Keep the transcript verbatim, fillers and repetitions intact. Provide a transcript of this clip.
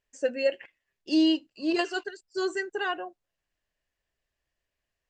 saber, e, e as outras pessoas entraram.